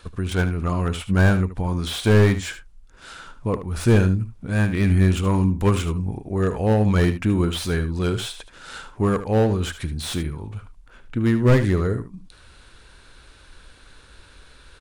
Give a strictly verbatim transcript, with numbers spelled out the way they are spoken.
represented honest man upon the stage, but within and in his own bosom, where all may do as they list, where all is concealed, to be regular